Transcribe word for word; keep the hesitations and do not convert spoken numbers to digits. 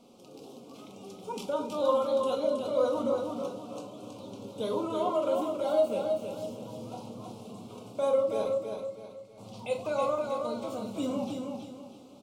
Tanto dentro de uno, que uno no lo resiste a veces, pero que este dolor que tanto sentimos